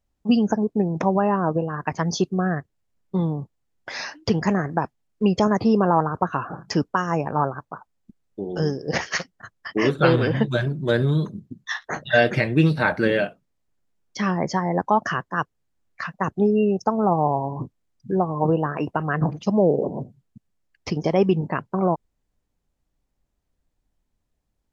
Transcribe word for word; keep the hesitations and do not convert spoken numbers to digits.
วิ่งสักนิดหนึ่งเพราะว่าเวลากระชั้นชิดมากอืมถึงขนาดแบบมีเจ้าหน้าที่มารอรับอะค่ะถือป้ายอะรอรับอะโอ้เออ โห เอฟังเหมือนเหมืออนเหมือนเอ่อแข่งวิ่งผลัดเลยอ่ะใช่ใช่แล้วก็ขากลับขากลับนี่ต้องรอรอเวลาอีกประมาณหกชั่วโมงถึงจะได้บินกลับต้องรอ